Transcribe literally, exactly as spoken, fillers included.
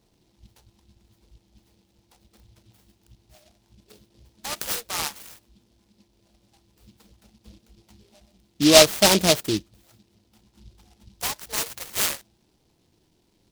You are fantastic.